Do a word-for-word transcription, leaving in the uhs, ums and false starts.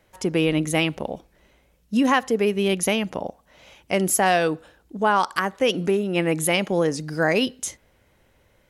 to be an example. You have to be the example. And so while I think being an example is great,